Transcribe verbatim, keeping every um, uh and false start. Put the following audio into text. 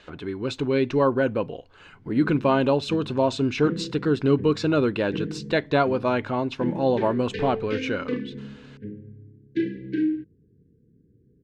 to be whisked away to our Redbubble, where you can find all sorts of awesome shirts, stickers, notebooks, and other gadgets decked out with icons from all of our most popular shows.